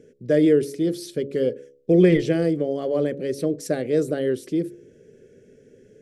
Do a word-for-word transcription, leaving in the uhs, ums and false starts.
d'Ayerscliffe. Ça fait que pour les gens, ils vont avoir l'impression que ça reste dans Ayerscliffe.